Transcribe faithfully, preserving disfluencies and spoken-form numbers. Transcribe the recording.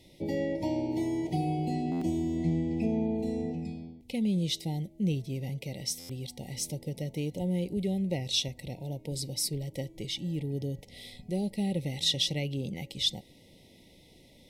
Kemény István négy éven keresztül írta ezt a kötetét, amely ugyan versekre alapozva született és íródott, de akár verses regénynek is nem.